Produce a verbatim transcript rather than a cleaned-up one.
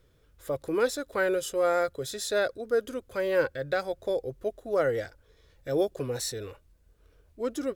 Fa Kumasi kwan no so a kɔsi sɛ wobɛduru kwan a ɛda hɔ kɔ Opokuware a ɛwɔ Kumasi no. Woduru